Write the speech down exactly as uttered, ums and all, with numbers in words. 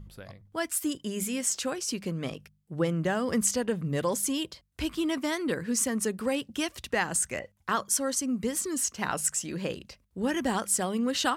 I'm saying. What's the easiest choice you can make? Window instead of middle seat? Picking a vendor who sends a great gift basket? Outsourcing business tasks you hate? What about selling with Shopify?